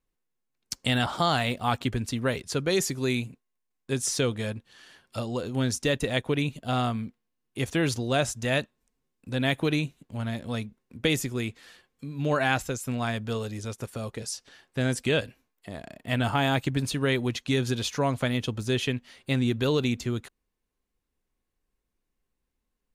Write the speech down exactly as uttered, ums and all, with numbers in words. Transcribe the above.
and a high occupancy rate. So basically, it's so good. Uh, when it's debt to equity, um, if there's less debt than equity, when I like basically more assets than liabilities, that's the focus, then that's good. Uh, and a high occupancy rate, which gives it a strong financial position and the ability to